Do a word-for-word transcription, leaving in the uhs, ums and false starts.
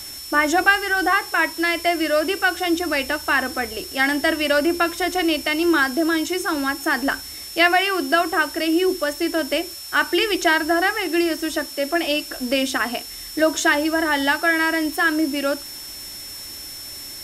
भाजपा विरोधात पाटणा येथे विरोधी पक्षांची बैठक पार पडली। यानंतर विरोधी पक्षाच्या नेत्यांनी माध्यमांशी संवाद साधला। यावेळी उद्धव ठाकरेही उपस्थित होते। आपली विचारधारा वेगळी असू शकते, पण एक देश आहे। लोकशाहीवर हल्ला करणाऱ्यांचा आम्ही विरोध